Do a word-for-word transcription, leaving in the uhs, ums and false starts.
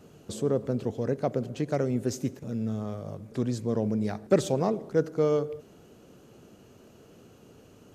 Măsură pentru Horeca, pentru cei care au investit în uh, turism în România. Personal, cred că